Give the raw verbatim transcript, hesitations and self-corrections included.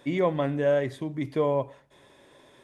Io manderei subito